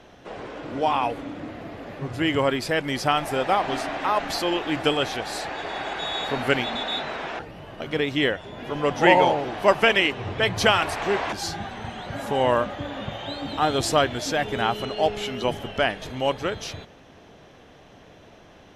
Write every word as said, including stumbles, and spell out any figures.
Wow. Rodrigo had his head in his hands there. That was absolutely delicious from Vinny. I get it here from Rodrigo. Whoa. For Vinny. Big chance. For either side in the second half and options off the bench. Modric.